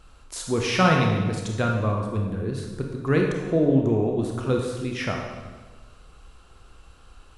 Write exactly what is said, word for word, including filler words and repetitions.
were shining in Mister Dunbar's windows, but the great hall door was closely shut.